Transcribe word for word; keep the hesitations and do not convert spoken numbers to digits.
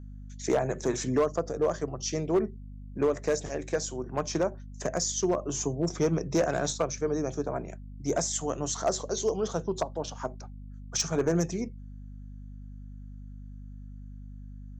في يعني في اللي هو الفتره اللي هو اخر ماتشين دول اللي هو الكاس نهائي الكاس والماتش ده في اسوء ظروف ريال مدريد. انا اصلا مش ريال مدريد ألفين وثمانية دي اسوء نسخه اسوء, أسوأ نسخه ألفين وتسعتاشر حتى بشوفها لريال مدريد